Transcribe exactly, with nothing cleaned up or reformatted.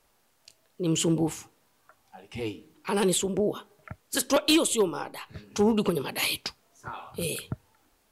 ni msumbufu. Alikei ananisumbua. Sasa hiyo sio mada. Mm. Turudi kwenye mada yetu. Sawa. Eh.